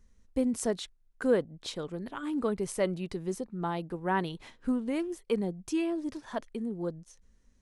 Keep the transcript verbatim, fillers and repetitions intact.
been such good children that I'm going to send you to visit my granny, who lives in a dear little hut in the woods.